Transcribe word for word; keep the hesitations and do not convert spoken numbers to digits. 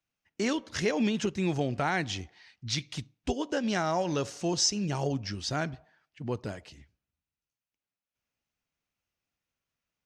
Eu realmente eu tenho vontade de que toda a minha aula fosse em áudio, sabe? Deixa eu botar aqui.